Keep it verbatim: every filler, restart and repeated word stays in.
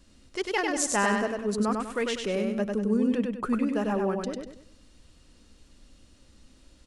Did he understand that it was not fresh game but the wounded kudu that I wanted?